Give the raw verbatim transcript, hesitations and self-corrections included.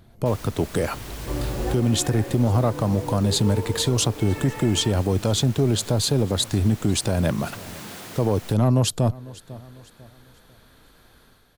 palkkatukea. Työministeri Timo Harakan mukaan esimerkiksi osatyökykyisiä voitaisiin työllistää selvästi nykyistä enemmän. Tavoitteena on nostaa